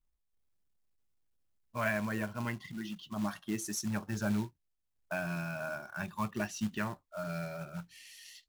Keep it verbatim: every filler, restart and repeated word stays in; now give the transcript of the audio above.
Ouais, moi, il y a vraiment une trilogie qui m'a marqué, c'est Seigneur des Anneaux, euh, un grand classique, hein. Euh,